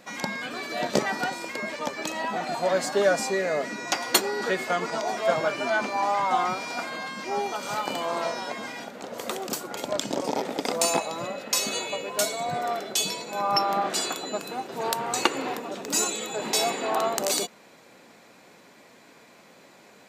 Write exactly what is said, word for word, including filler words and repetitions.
Donc il faut rester assez euh, très fin pour faire la boule.